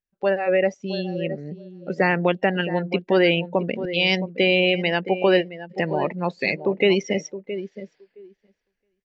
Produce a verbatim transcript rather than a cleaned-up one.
pueda ver así, mm, o sea, envuelta en algún tipo de inconveniente, me da un poco de temor, no sé, ¿tú qué dices?